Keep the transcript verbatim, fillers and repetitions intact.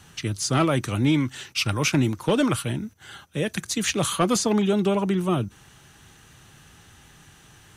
שיצא לאקרנים שלוש שנים קודם לכן, היה תקציב של אחד עשר מיליון דולר בלבד.